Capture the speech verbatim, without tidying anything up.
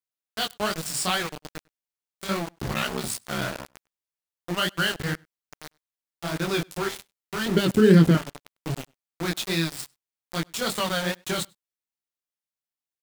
that's part of the societal. So when I was, uh, when my grandparents, uh, they lived three, three, about three and a half hours, which is like just on that, just